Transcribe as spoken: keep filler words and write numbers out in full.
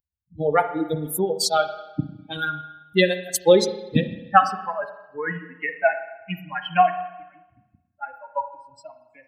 more rapidly than we thought. So, um, yeah, that, that's pleasing. Yeah. How surprised were you to get that information? No, you know, doctors and so on,